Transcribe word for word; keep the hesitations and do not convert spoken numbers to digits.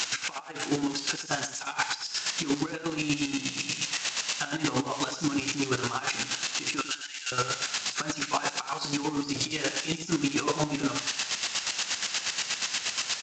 five almost percent tax, you're really earning a lot less money than you would imagine. If you're earning uh, twenty-five thousand euros a year, instantly you're only going to